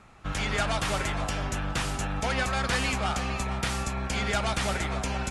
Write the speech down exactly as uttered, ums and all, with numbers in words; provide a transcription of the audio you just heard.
y de abajo arriba. Voy a hablar del I V A y de abajo arriba.